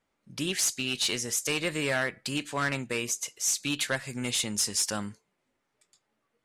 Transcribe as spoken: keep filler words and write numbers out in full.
DeepSpeech is a state-of-the-art deep learning-based speech recognition system.